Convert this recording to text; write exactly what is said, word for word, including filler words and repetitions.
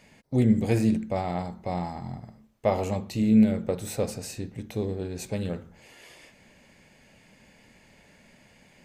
Oui, mais Brésil, pas, pas, pas Argentine, pas tout ça, ça c'est plutôt espagnol.